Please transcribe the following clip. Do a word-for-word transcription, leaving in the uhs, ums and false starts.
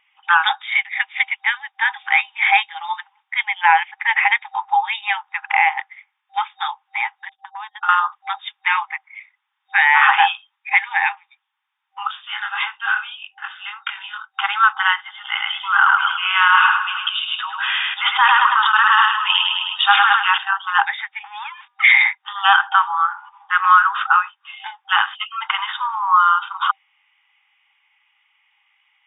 معرفش خفة الدم بتاعته في أي حاجة، رغم إن ممكن اللي على فكرة الحاجة تبقى قوية وتبقى واصلة وبتاع، بس هو التاتش بتاعه ده فحلوة أوي. بصي أنا بحب أوي أفلام كريم عبد العزيز القديمة أوي، اللي هي حبيبي كي جي تو، لسه عارفة كنت بتفرج على فيلم إيه، مش عارفة إنتي عارفاه ولا لأ. باشا تلميذ؟ لأ طبعا ده معروف أوي. لا فيلم كان اسمه